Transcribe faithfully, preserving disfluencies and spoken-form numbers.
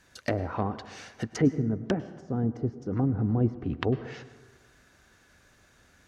Earhart had taken the best scientists among her mice people